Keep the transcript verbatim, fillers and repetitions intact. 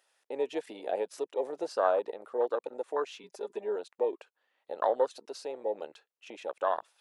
In a jiffy, I had slipped over the side and curled up in the foresheets of the nearest boat, and almost at the same moment, she shoved off.